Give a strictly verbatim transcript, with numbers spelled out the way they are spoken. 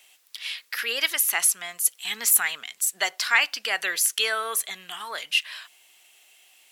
Creative assessments and assignments that tie together skills and knowledge